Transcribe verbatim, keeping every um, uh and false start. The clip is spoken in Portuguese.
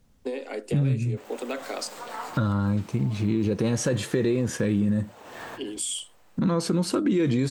né? Aí tem a alergia por conta da casca. Ah, entendi. Já tem essa diferença aí, né? Isso. Nossa, eu não sabia disso.